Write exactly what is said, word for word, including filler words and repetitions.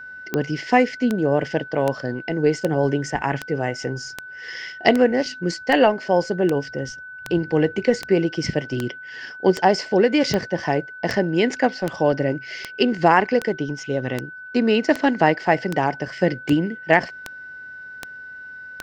oor die vyftien jaar vertraging in Western Holdings se erftoewysings. Inwoners moes te lank valse beloftes en politieke speletjies verduur. Ons eis volle deursigtigheid, 'n gemeenskapsvergadering en werklike dienslewering. Die mense van wijk vyf en dertig verdien reg